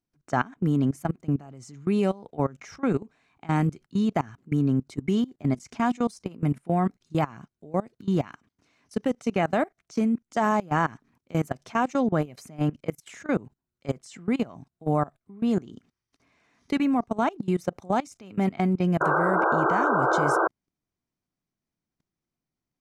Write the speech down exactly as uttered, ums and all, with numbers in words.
자, meaning something that is real or true, and 이다, meaning to be in its casual statement form, 야 or 이야. So put together, 진짜야 is a casual way of saying it's true, it's real, or really. To be more polite, use the polite statement ending of the verb 이다, which is